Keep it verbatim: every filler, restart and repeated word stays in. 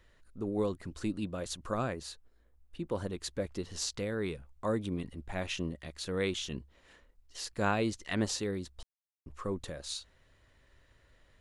the world completely by surprise. People had expected hysteria, argument, and passionate exoration, disguised emissaries, and protests.